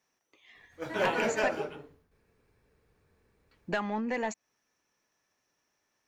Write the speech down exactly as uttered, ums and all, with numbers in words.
Aquesta... Damunt de la